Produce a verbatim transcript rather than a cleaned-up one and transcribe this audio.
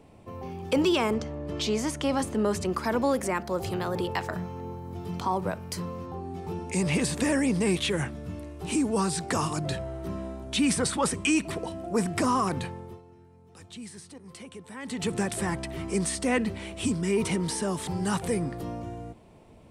In the end, Jesus gave us the most incredible example of humility ever. Paul wrote, "In his very nature, he was God." Jesus was equal with God. But Jesus didn't take advantage of that fact. Instead, he made himself nothing.